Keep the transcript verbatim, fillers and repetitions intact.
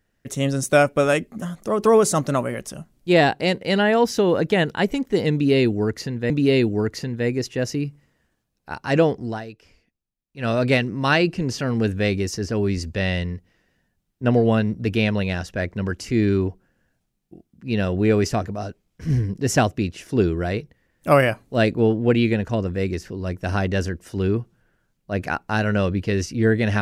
teams and stuff, but like throw throw us something over here too. Yeah, and, and I also, again, I think the N B A works in Ve- N B A works in Vegas, Jesse. I don't like, you know, again, my concern with Vegas has always been, number one, the gambling aspect. Number two, you know, we always talk about the South Beach flu, right? Oh, yeah. Like, well, what are you going to call the Vegas flu? Like the high desert flu? Like, I, I don't know, because you're going to have